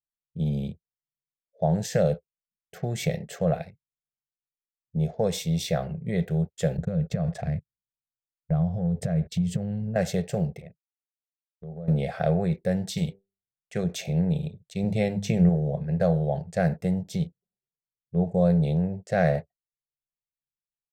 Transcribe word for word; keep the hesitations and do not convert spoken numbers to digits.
以黄色凸显出来。你或许想阅读整个教材，然后再集中那些重点。如果你还未登记，就请你今天进入我们的网站登记。如果您在